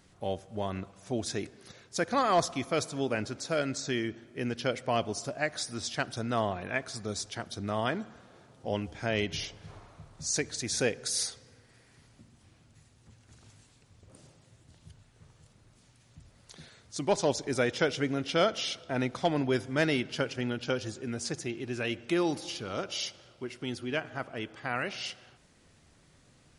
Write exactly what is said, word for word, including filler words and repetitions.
of one forty. So can I ask you, first of all, then, to turn to, in the church Bibles, to Exodus chapter nine. Exodus chapter nine, on page sixty-six. Saint Botolph's is a Church of England church, and in common with many Church of England churches in the city, it is a guild church, which means we don't have a parish.